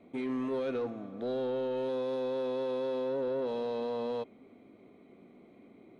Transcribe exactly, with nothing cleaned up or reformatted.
ولا الضالين